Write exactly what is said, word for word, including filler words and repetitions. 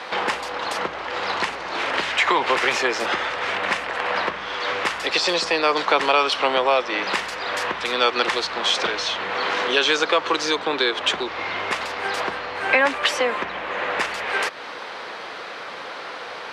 Desculpa, princesa. É que as cenas têm andado um bocado maradas para o meu lado e tenho andado nervoso com os estresses. E às vezes acabo por dizer o que não devo, desculpa. Eu não te percebo.